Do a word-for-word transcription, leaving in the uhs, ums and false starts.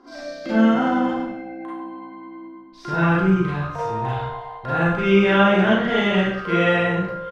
Sarjassa läpi ajan hetken.